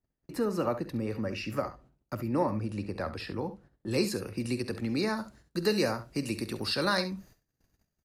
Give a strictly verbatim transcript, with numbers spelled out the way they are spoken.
יצר זרק את מאיר מהישיבה, אבינועם הדליק את אבא שלו, לייזר הדליק את הפנימייה, גדליה הדליק את ירושלים.